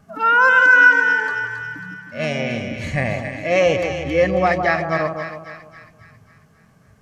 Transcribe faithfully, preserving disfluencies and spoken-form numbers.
Eh, eh, yen wajah ngorok